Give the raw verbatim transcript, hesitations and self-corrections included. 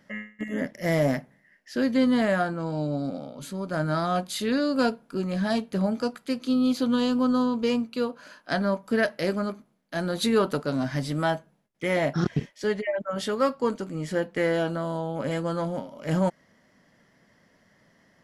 ええ。それでね、あの、そうだな、中学に入って本格的にその英語の勉強、あの、クラ、英語の、あの、授業とかが始まって、はい。それで、あの、小学校の時にそうやって、あの、英語の絵本